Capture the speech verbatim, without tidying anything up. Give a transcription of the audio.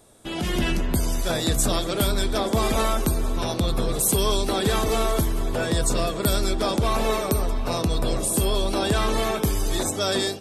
Bəyi çağırın qabağa, hamı dursun ayağa. Bəyi çağırın qabağa, hamı dursun ayağa. Biz bəyin